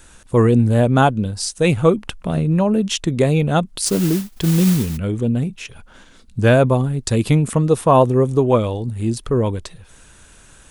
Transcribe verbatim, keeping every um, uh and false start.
For in their madness they hoped by knowledge to gain absolute dominion over nature, thereby taking from the Father of the world his prerogative.